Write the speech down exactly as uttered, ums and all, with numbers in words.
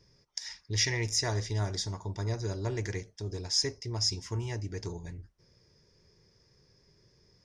Le scene iniziali e finali sono accompagnate dall'Allegretto della Settima sinfonia di Beethoven.